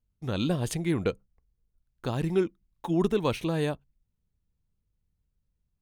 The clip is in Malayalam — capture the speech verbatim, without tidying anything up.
നല്ല ആശങ്കയുണ്ട്. കാര്യങ്ങൾ കൂടുതൽ വഷളായാ...